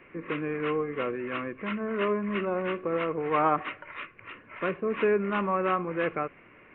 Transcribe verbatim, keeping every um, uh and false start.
Tener y gavillón y tener en mi lado para jugar. Para eso se enamoramos de casa.